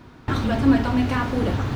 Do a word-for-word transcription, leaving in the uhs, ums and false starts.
แล้วทำไมต้องไม่กล้าพูดอะคะ